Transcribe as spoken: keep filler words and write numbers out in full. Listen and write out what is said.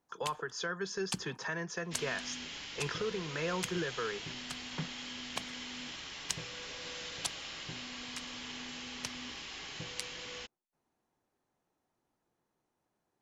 offered services to tenants and guests, including mail delivery.